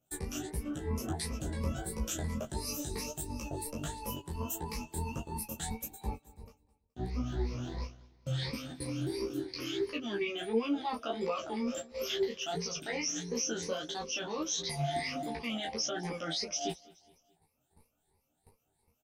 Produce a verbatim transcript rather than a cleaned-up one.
Good morning, everyone. Welcome, welcome to Chancellor Space. This is uh, Chance, your host. We're playing episode number sixty.